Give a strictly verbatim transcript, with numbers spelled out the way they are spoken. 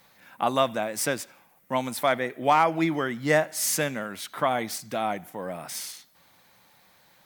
I love that. It says, Romans five eight, while we were yet sinners, Christ died for us.